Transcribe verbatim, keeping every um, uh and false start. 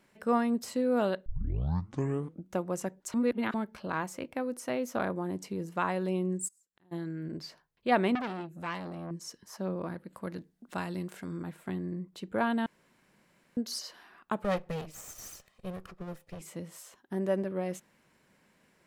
Going to a, there was a something more classic, I would say. So I wanted to use violins and yeah, mainly violins. So I recorded violin from my friend Gibrana and upright bass in a couple of pieces, and then the rest